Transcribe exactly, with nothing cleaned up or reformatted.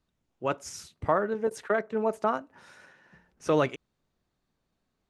what's part of it's correct and what's not. So like